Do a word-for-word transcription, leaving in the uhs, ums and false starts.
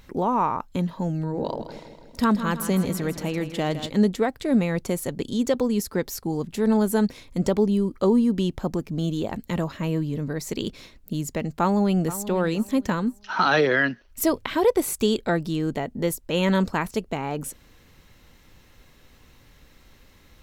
law and home rule. Tom Hodson is a retired judge and the director emeritus of the E W Scripps School of Journalism and W O U B Public Media at Ohio University. He's been following the story. Hi, Tom. Hi, Erin. So how did the state argue that this ban on plastic bags